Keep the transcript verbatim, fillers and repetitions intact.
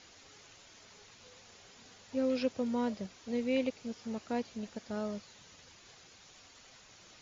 Я уже помада, на велике на самокате не каталась.